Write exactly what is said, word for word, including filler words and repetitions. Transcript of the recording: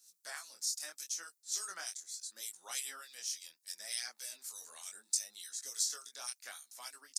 Balanced temperature, Serta mattresses, made right here in Michigan, and they have been for over one hundred ten years. Go to Serta dot com. Find a retail